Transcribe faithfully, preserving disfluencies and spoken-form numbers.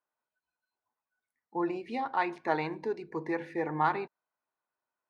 Olivia ha il talento di poter fermare